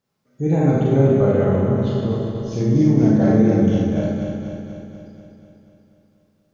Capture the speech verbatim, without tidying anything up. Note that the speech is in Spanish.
Era natural para Robertsdorf seguir una carrera militar.